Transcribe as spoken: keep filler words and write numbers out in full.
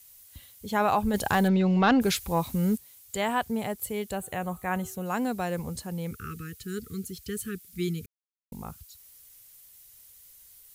Ich habe auch mit einem jungen Mann gesprochen, der hat mir erzählt, dass er noch gar nicht so lange bei dem Unternehmen arbeitet und sich deshalb wenig macht.